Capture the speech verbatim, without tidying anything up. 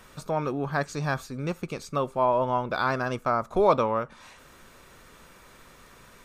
storm that will actually have significant snowfall along the I ninety-five corridor.